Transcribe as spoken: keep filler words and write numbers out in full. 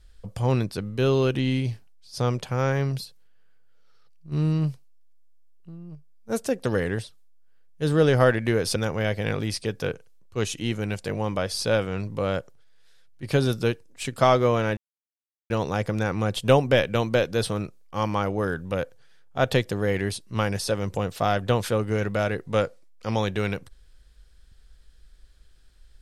opponent's ability sometimes. Mm, mm, let's take the Raiders. It's really hard to do it, so that way I can at least get the push even if they won by seven. But because it's the Chicago and I don't like them that much, don't bet. Don't bet this one on my word. But I'll take the Raiders minus seven point five. Don't feel good about it, but I'm only doing it